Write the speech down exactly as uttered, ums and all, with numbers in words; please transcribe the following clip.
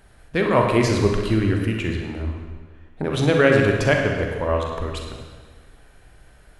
They were all cases with peculiar features in them, and it was never as a detective that Quarles approached them.